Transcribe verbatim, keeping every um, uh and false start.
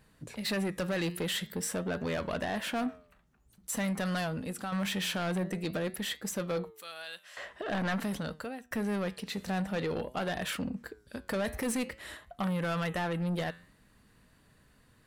És ez itt a belépési küszöb legújabb adása. Szerintem nagyon izgalmas, és az eddigi belépési küszöbökből nem feltétlenül következő, vagy kicsit rendhagyó adásunk következik, amiről majd Dávid mindjárt